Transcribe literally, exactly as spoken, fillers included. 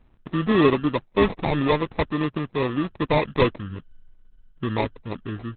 If you do, it'll be the first time you ever touch anything for a week without judging it. You're not that easy.